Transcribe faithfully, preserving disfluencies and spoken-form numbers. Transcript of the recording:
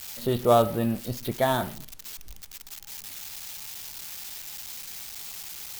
So it was in Instagram.